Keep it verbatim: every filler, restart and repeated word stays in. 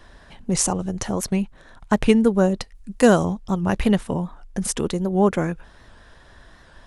Miss Sullivan tells me. I pinned the word girl on my pinafore and stood in the wardrobe.